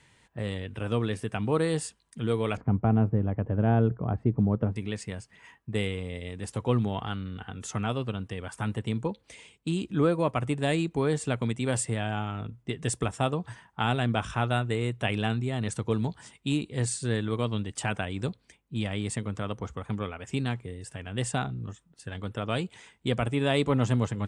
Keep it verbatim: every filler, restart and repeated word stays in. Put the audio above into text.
eh, redobles de tambores, luego las campanas de la catedral, así como otras iglesias de, de Estocolmo han, han sonado durante bastante tiempo, y luego a partir de ahí pues la comitiva se ha de desplazado a la embajada de Tailandia en Estocolmo, y es eh, luego donde Chad ha ido. Y ahí se ha encontrado, pues, por ejemplo, la vecina, que es tailandesa, nos, se la ha encontrado ahí. Y a partir de ahí, pues, nos hemos encontrado